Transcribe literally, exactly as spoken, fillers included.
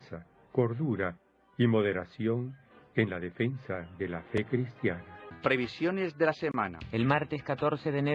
cordura y moderación en la defensa de la fe cristiana. Previsiones de la semana. El martes catorce de enero